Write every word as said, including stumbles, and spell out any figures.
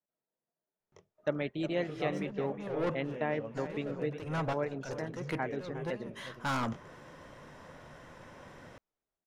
The material can be doped n-type doping with, for instance, halogen gel.